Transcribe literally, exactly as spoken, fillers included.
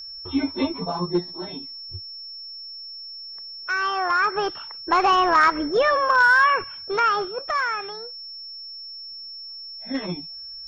What do you think about this place? I love it, but I love you more. Nice bunny. Hey,